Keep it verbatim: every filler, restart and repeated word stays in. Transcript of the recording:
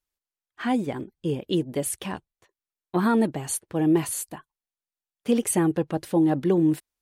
Hajen är Iddes katt och han är bäst på det mesta. Till exempel på att fånga blom